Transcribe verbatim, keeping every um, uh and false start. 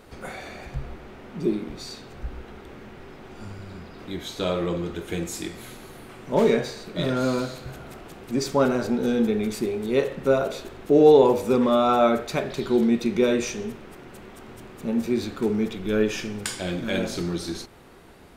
these. You've started on the defensive. Oh yes. yes. Uh, this one hasn't earned anything yet, but all of them are tactical mitigation and physical mitigation. And, uh, and some resistance.